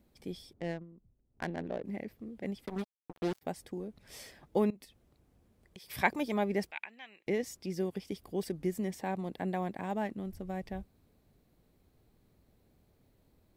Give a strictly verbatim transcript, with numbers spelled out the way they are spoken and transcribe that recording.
richtig ähm, anderen Leuten helfen, wenn ich für mich groß was tue. Und ich frage mich immer, wie das bei anderen ist, die so richtig große Business haben und andauernd arbeiten und so weiter.